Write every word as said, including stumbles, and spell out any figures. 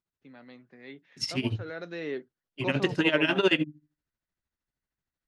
Próximamente. ¿eh? Sí. Vamos a hablar de... Y no te estoy hablando de...